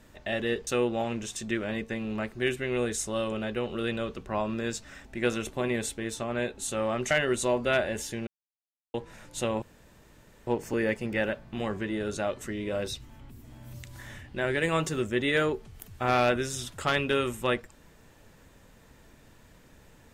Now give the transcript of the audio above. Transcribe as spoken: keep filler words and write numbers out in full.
edit so long just to do anything. My computer's being really slow and I don't really know what the problem is because there's plenty of space on it, so I'm trying to resolve that as soon as possible, so hopefully I can get more videos out for you guys. Now getting on to the video, uh, this is kind of like